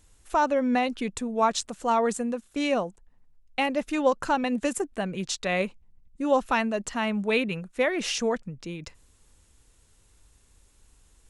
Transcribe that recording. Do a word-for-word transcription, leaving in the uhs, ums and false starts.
Father meant you to watch the flowers in the field, and if you will come and visit them each day, you will find the time waiting very short indeed."